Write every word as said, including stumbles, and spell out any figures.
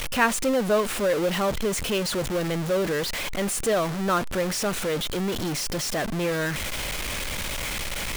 Casting a vote for it would help his case with women voters, and still not bring suffrage in the East a step nearer.